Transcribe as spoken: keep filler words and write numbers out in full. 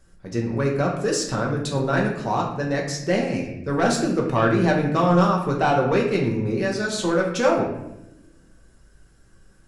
I didn't wake up this time until nine o'clock the next day, the rest of the party having gone off without awakening me as a sort of joke.